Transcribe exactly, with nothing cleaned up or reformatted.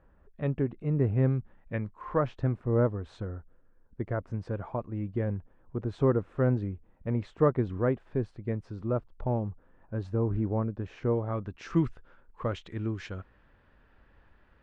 entered into him and crushed him forever, sir," the captain said hotly again, with a sort of frenzy, and he struck his right fist against his left palm as though he wanted to show how the truth crushed Ilusha.